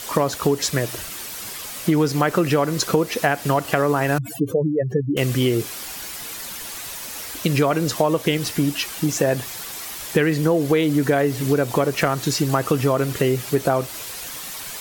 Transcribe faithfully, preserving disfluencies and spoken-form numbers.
cross-coach Smith. He was Michael Jordan's coach at North Carolina before he entered the N B A. In Jordan's Hall of Fame speech, he said, "There is no way you guys would have got a chance to see Michael Jordan play without